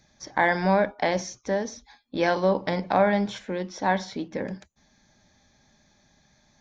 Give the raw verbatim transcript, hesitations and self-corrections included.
are more acetous, yellow and orange fruits are sweeter.